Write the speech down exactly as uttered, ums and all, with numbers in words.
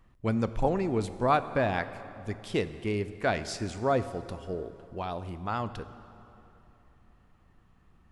When the pony was brought back, the kid gave Geiss his rifle to hold while he mounted.